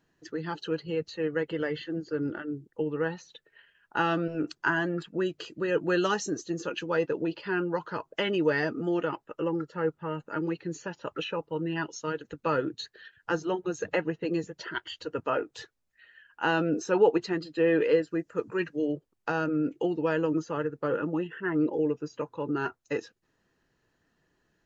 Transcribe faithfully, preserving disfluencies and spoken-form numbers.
We have to adhere to regulations and, and all the rest. Um, and we, we're, we're licensed in such a way that we can rock up anywhere, moored up along the towpath, and we can set up the shop on the outside of the boat as long as everything is attached to the boat. Um, so what we tend to do is we put grid wall um, all the way along the side of the boat, and we hang all of the stock on that. It's